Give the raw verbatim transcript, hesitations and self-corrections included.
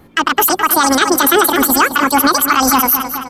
El prepuci pot ser eliminat mitjançant la circumcisió per motius mèdics o religiosos.